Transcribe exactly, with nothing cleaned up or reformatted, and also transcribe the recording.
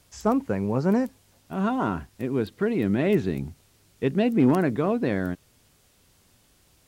something, wasn't it? Uh-huh. It was pretty amazing. It made me want to go there.